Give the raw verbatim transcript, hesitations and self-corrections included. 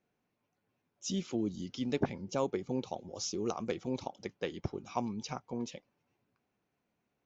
支付擬建的坪洲避風塘和小欖避風塘的地盤勘測工程